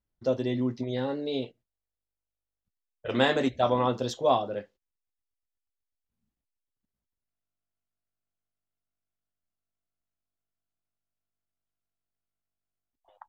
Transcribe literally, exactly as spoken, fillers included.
degli ultimi anni, per me meritavano altre squadre.